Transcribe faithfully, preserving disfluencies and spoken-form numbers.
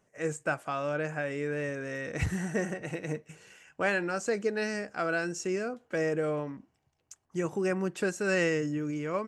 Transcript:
estafadores ahí de, de... Bueno, no sé quiénes habrán sido, pero yo jugué mucho ese de Yu-Gi-Oh!